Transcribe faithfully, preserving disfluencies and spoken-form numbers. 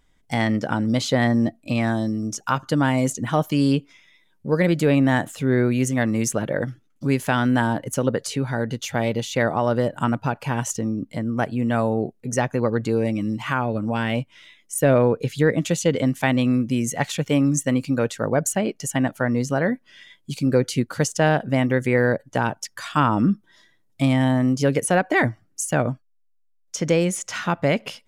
and on mission and optimized and healthy. We're going to be doing that through using our newsletter. We've found that it's a little bit too hard to try to share all of it on a podcast and, and let you know exactly what we're doing and how and why. So if you're interested in finding these extra things, then you can go to our website to sign up for our newsletter. You can go to krista vanderveer dot com and you'll get set up there. So today's topic